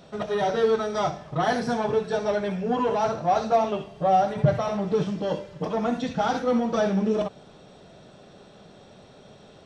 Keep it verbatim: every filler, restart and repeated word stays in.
అదేవిధంగా రాయలసీమ అభివృద్ధి చెందాలని మూడు రాజధానులు అని పెట్టాలనే ఉద్దేశంతో ఒక మంచి కార్యక్రమంతో ఆయన ముందుకు